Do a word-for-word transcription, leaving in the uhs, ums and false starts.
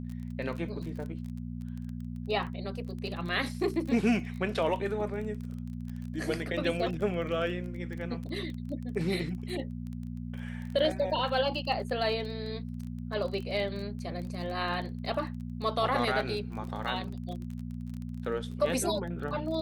Enoki putih hmm. tapi. Ya, enoki putih aman. Mencolok itu warnanya tuh. Dibandingkan jamur-jamur lain gitu kan. Terus Kakak apa lagi Kak selain kalau weekend jalan-jalan apa? Motoran, motoran ya tadi. Motoran. Terus kok ya bisa kamu